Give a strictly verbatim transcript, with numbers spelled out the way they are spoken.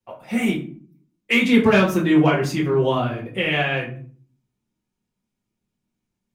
hey, A J Brown's the new wide receiver one, and